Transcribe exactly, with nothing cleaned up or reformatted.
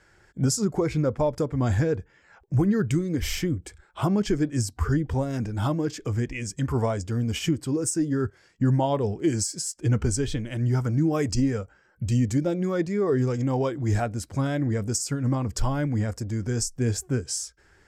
This is a question that popped up in my head. When you're doing a shoot, how much of it is pre-planned and how much of it is improvised during the shoot? So let's say your your model is in a position and you have a new idea. Do you do that new idea, or are you like, you know what, we had this plan, we have this certain amount of time, we have to do this, this, this?